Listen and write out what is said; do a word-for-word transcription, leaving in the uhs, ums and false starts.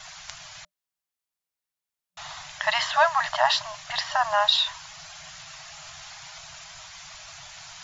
Рисуй мультяшный персонаж.